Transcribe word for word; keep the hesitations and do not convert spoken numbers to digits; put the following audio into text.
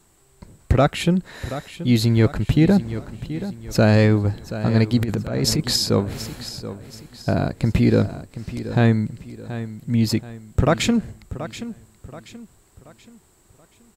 production, production using your computer. Using your computer. So, so I'm going to give you the basics of uh, computer, uh, computer home, home music production. Production. Production. Production.